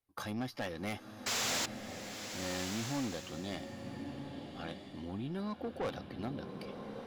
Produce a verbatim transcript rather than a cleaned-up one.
買いましたよね。えー、日本だとね、あれ、森永ココアだっけなんだっけ